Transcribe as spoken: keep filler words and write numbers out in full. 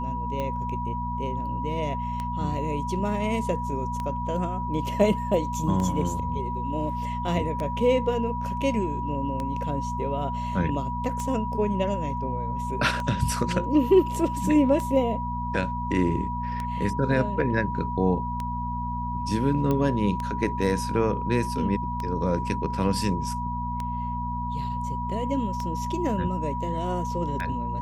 なのでかけてってなので、はい、いちまんえん札を使ったなみたいないちにちでしたけれども、はい、だから競馬のかけるのに関しては、はい、全く参考にならないと思います。そうなんですそうすいません。いや、えー、えそれやっぱりなんかこう、はい、自分の馬にかけてそれをレースを見るっていうのが結構楽しいんですか？いや絶対でもその好きな馬がいたらそうだと思います。